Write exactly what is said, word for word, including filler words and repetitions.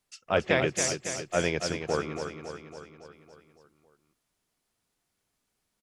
I think it's, I think it's important.